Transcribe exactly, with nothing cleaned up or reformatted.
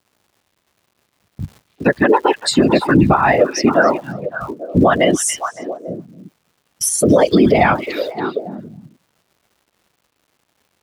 They're kind of two different vibes, you know. One is slightly down,